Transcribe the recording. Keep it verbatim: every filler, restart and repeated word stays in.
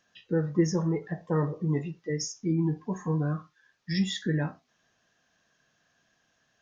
peuvent désormais atteindre une vitesse et une profondeur jusque-là